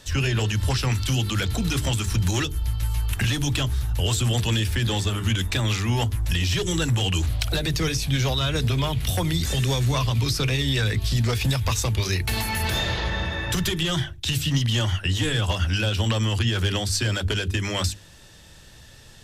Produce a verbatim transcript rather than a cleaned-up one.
Lors du prochain tour de la Coupe de France de football. Les Bouquins recevront en effet dans un peu plus de quinze jours les Girondins de Bordeaux. La météo à l'issue du journal. Demain, promis, on doit avoir un beau soleil qui doit finir par s'imposer. Tout est bien qui finit bien. Hier, la gendarmerie avait lancé un appel à témoins.